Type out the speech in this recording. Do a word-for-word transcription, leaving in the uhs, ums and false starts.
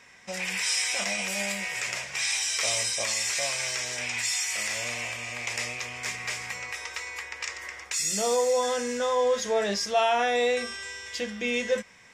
No one knows what it's like to be the